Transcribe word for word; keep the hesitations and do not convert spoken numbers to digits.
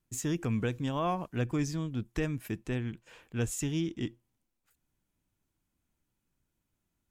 séries comme Black Mirror, la cohésion de thèmes fait-elle la série et